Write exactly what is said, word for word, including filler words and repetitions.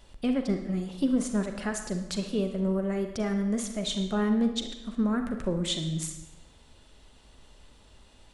Evidently he was not accustomed to hear the law laid down in this fashion by a midget of my proportions.